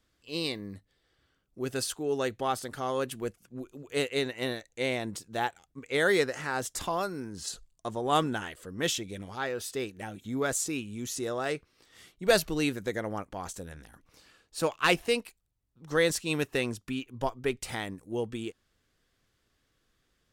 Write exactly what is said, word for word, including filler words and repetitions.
in with a school like Boston College with in, in, and that area that has tons of alumni from Michigan, Ohio State, now U S C, U C L A, you best believe that they're going to want Boston in there. So I think, grand scheme of things, Big Ten will be